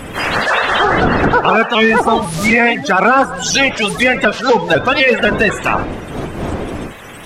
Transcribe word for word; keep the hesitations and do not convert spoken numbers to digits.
Ale to są zdjęcia, raz w życiu zdjęcia ślubne, to nie jest dentysta.